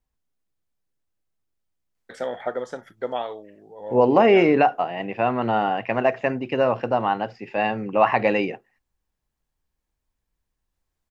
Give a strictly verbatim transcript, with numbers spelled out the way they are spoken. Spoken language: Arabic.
اجسام او حاجه مثلا في الجامعه او أو عموما يعني؟ والله لا يعني فاهم، انا كمال الاجسام دي كده واخدها مع نفسي، فاهم اللي هو حاجه ليا.